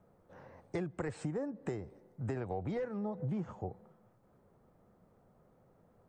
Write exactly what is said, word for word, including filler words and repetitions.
El presidente del gobierno dijo